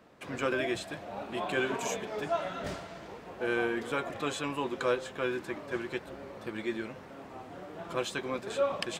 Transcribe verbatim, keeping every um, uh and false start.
Mücadele geçti. İlk yarı üç üç bitti. Ee, güzel kurtarışlarımız oldu. Karşı kalede te tebrik, et tebrik ediyorum. Karşı takıma teşekkür